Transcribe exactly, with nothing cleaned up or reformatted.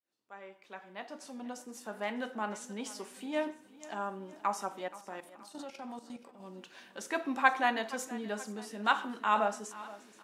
Bei Klarinette zumindest verwendet man es nicht so viel, ähm, außer jetzt bei französischer Musik. Und es gibt ein paar Klarinettisten, die das ein bisschen machen, aber es ist